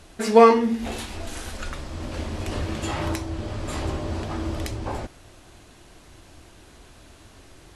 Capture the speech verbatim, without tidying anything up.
Next one.